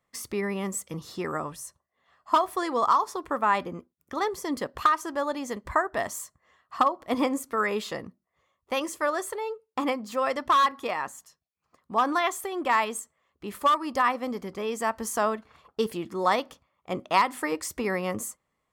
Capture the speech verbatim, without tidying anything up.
experience, and heroes. Hopefully, we'll also provide a glimpse into possibilities and purpose, hope, and inspiration. Thanks for listening and enjoy the podcast. One last thing, guys, before we dive into today's episode, if you'd like an ad-free experience,